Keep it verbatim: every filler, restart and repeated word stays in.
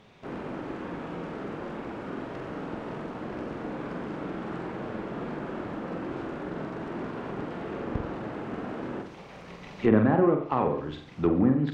In a matter of hours, the winds